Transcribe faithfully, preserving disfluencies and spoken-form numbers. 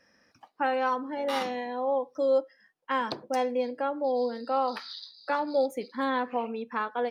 พยายามให้แล้วคืออ่ะแวนเรียนเก้าโมงงั้นก็เก้าโมงสิบห้าพอมีพักอะไร